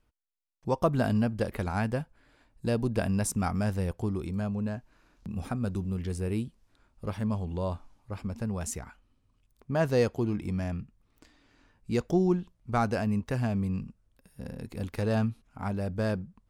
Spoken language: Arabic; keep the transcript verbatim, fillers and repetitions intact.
وقبل أن نبدأ كالعادة لا بد أن نسمع ماذا يقول إمامنا محمد بن الجزري رحمه الله رحمة واسعة. ماذا يقول الإمام؟ يقول بعد أن انتهى من الكلام على باب